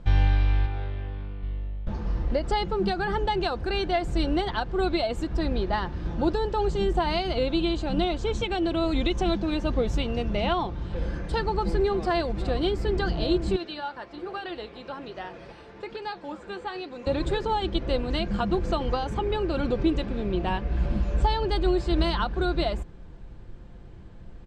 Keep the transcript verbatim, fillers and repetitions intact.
내 차의 품격을 한 단계 업그레이드할 수 있는 아프로뷰 에스 투입니다. 모든 통신사의 내비게이션을 실시간으로 유리창을 통해서 볼 수 있는데요. 최고급 승용차의 옵션인 순정 에이치 유 디와 같은 효과를 내기도 합니다. 특히나 고스트 상의 문제를 최소화했기 때문에 가독성과 선명도를 높인 제품입니다. 사용자 중심의 아프로뷰 에스